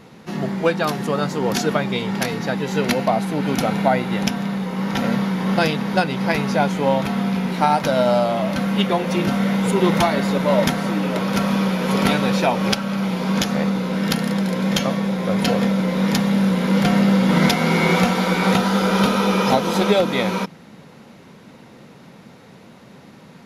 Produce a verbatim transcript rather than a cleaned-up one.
我不会这样做，但是我示范给你看一下，就是我把速度转快一点，嗯，让你让你看一下说它的一公斤速度快的时候是有怎么样的效果。哎，好，转错了。好，这是六点。